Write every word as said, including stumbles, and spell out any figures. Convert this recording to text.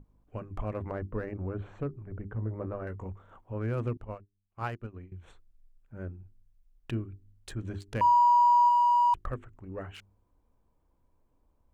One part of my brain was certainly becoming maniacal, while the other part, I believes, and do to this day, is perfectly rational.